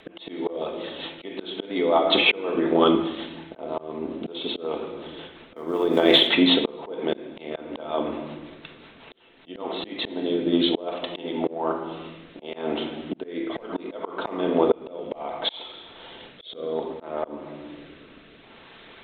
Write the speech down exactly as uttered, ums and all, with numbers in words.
to uh, get this video out to show everyone. Um, this is a, a really nice piece of equipment, and um, you don't see too many of these left anymore, and they hardly ever come in with a bell box. So um,